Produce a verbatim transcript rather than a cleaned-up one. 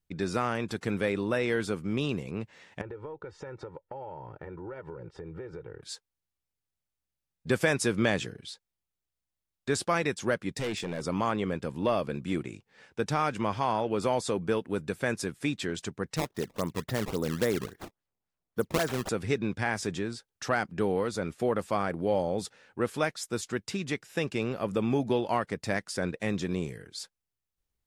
designed to convey layers of meaning and evoke a sense of awe and reverence in visitors. Defensive measures. Despite its reputation as a monument of love and beauty, the Taj Mahal was also built with defensive features to protect it from potential invaders. The presence of hidden passages, trapdoors, and fortified walls reflects the strategic thinking of the Mughal architects and engineers.